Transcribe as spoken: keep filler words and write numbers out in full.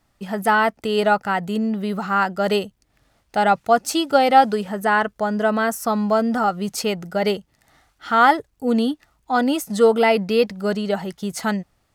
दुई हजार तेह्रका दिन विवाह गरे, तर पछि गएर दुई हजार पन्ध्रमा सम्बन्ध विच्छेद गरे। हाल उनी अनिश जोगलाई डेट गरिरहेकी छन्।